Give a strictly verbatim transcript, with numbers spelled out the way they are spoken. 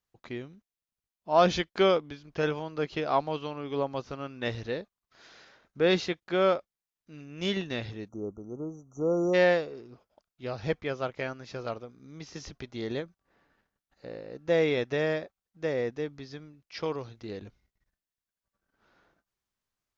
Okuyayım. A şıkkı bizim telefondaki Amazon uygulamasının nehri. B şıkkı Nil Nehri diyebiliriz. C'ye ya hep yazarken yanlış yazardım. Mississippi diyelim. Ee, D'ye de D'ye de bizim Çoruh diyelim.